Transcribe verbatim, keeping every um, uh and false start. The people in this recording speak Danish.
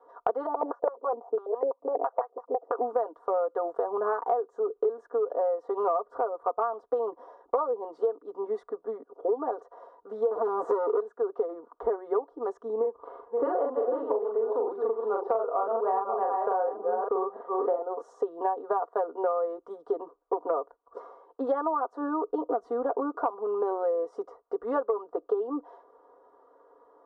Og det der med at stå på en scene, det er faktisk ikke så uvandt for Dofa. Hun har altid elsket at synge og optræde fra barns ben, både i hendes hjem i den jyske by Romalt, via hendes elskede karaoke-maskine, til N D E, hvor hun deltog i to tusind og tolv, og nu er hun altså på landets scener, i hvert fald når de igen åbner op. I januar tyve enogtyve der udkom hun med sit debutalbum The Game,